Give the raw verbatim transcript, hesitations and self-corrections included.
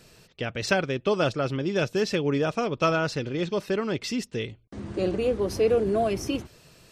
que a pesar de todas las medidas de seguridad adoptadas, el riesgo cero no existe. El riesgo cero no existe.